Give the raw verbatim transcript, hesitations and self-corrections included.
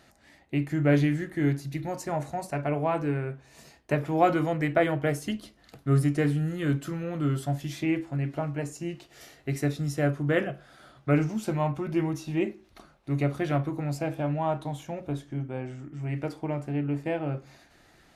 Et que bah, j'ai vu que typiquement, tu sais, en France, tu n'as pas le droit de... t'as plus le droit de vendre des pailles en plastique. Mais aux États-Unis, euh, tout le monde euh, s'en fichait, prenait plein de plastique et que ça finissait à la poubelle. Bah, je vous, ça m'a un peu démotivé. Donc après, j'ai un peu commencé à faire moins attention parce que bah, je, je voyais pas trop l'intérêt de le faire. euh,